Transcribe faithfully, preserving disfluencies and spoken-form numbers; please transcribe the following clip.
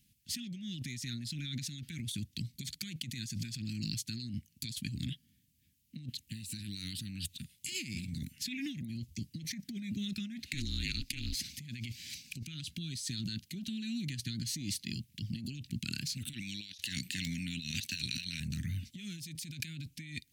silloin kun me oltiin siellä, niin se oli aika sellainen perusjuttu, koska kaikki tiesi, että Vesalan yläasteella on kasvihuone. Mut ei sitä sellainen osannut sitä. Ei, niin se oli normi juttu. Mut sit kun niinku alkaa nyt kelaa ja kelassa tietenkin, kun pääs pois sieltä, että kyllä toi oli oikeesti aika siisti juttu, niinku loppupeleissä. No kyllä mulla olisi kel- kelvannut yläasteella eläintarhoilla. Joo, ja sit sitä käytettiin